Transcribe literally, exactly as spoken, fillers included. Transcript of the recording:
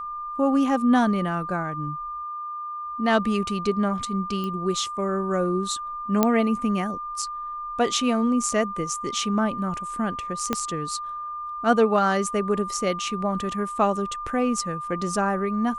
for we have none in our garden." Now Beauty did not indeed wish for a rose, nor anything else, but she only said this that she might not affront her sisters. Otherwise they would have said she wanted her father to praise her for desiring nothing.